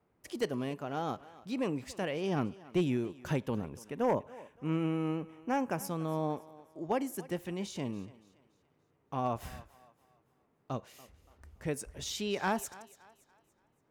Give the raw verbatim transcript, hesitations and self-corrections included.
尽きててもええからギブアンドしたらええやんっていう回答なんですけど、うーんなんかその What is the definition of oh because she asked